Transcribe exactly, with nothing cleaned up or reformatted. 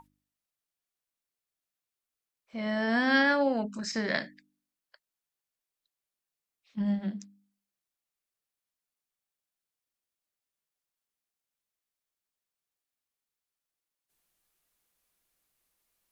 嗯，我不是人。嗯，